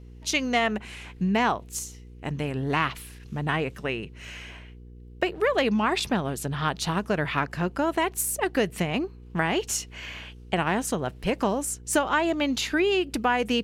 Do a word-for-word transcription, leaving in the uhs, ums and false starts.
watching them melt, and they laugh maniacally. But really, marshmallows and hot chocolate or hot cocoa, that's a good thing, right? And I also love pickles, so I am intrigued by the